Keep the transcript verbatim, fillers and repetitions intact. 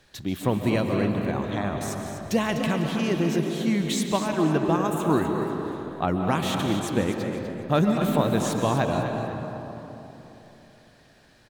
To be from the other end of our house. Dad, come here, there's a huge spider in the bathroom. I rushed to inspect, only to find a spider